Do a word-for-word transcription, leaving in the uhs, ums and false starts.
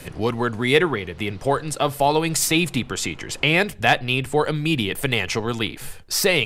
Woodward reiterated the importance of following safety procedures and that need for immediate financial relief, saying